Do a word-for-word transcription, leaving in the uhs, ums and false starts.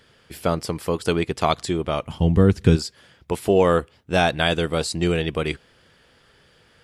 We found some folks that we could talk to about home birth, because before that, neither of us knew anybody